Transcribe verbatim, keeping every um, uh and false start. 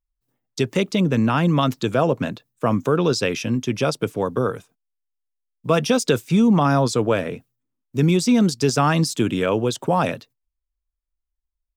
depicting the nine-month development from fertilization to just before birth. But just a few miles away, the museum's design studio was quiet.